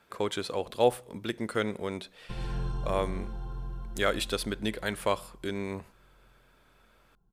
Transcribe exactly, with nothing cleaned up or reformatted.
Coaches auch drauf blicken können und ähm, ja, ich das mit Nick einfach in